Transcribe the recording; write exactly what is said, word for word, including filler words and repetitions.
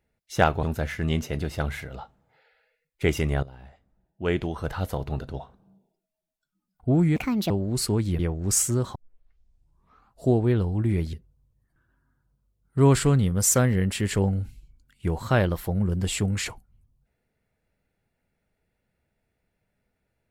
夏光在十年前就相识了，这些年来唯独和他走动得多。吴云看着无所以也无丝毫。霍威楼略饮。若说你们三人之中有害了冯仑的凶手，